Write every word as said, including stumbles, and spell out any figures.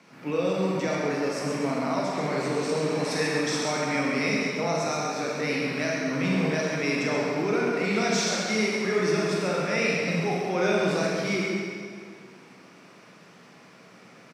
Plano de arborização de Manaus, que é uma resolução do Conselho Municipal de Meio Ambiente. Então as árvores já têm no mínimo um metro e meio de altura. E nós aqui priorizamos também, incorporamos aqui